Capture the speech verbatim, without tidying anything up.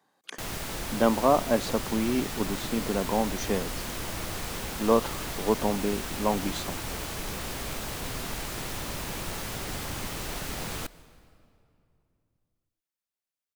D'un bras, elle s'appuyait au dossier de la grande chaise, l'autre retombait languissant.